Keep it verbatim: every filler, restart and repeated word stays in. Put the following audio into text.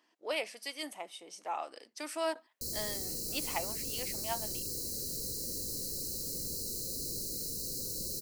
我也是最近才学习到的，就说嗯，你采用是一个什么样的理